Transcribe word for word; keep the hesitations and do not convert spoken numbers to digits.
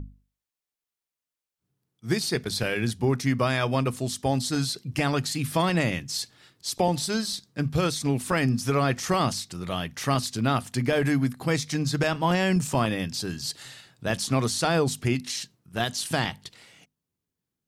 This episode is brought to you by our wonderful sponsors, Galaxy Finance. Sponsors and personal friends that I trust, that I trust enough to go to with questions about my own finances. That's not a sales pitch, that's fact.